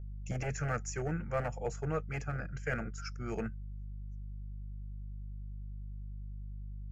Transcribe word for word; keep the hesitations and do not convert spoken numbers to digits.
Die Detonation war noch aus hundert Metern Entfernung zu spüren.